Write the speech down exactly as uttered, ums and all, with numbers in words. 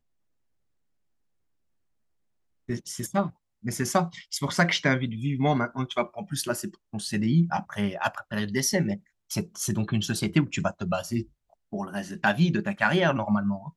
C'est c'est ça. Mais c'est ça. C'est pour ça que je t'invite vivement maintenant. Tu vas, en plus, là, c'est pour ton C D I après, après période d'essai. Mais c'est c'est donc une société où tu vas te baser pour le reste de ta vie, de ta carrière, normalement, hein.